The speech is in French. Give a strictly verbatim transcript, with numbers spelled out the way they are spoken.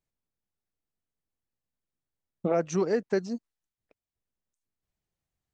Radio Aide, t'as dit?